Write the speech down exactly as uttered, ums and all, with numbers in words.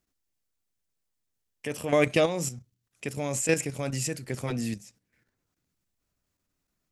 quatre-vingt-quinze, quatre-vingt-seize, quatre-vingt-dix-sept ou quatre-vingt-dix-huit?